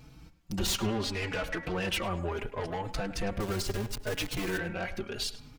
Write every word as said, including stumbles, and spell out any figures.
The school is named after Blanche Armwood, a longtime Tampa resident, educator, and activist.